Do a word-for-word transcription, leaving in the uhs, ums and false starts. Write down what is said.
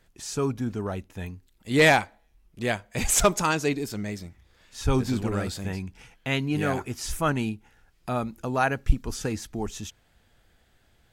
So do the right thing. Yeah, yeah. Sometimes they, it's amazing. So this do the right thing. And, you know, yeah. it's funny. Um, a lot of people say sports is